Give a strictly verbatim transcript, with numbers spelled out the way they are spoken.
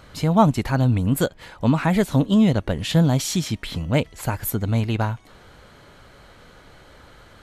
先忘记它的名字，我们还是从音乐的本身来细细品味萨克斯的魅力吧。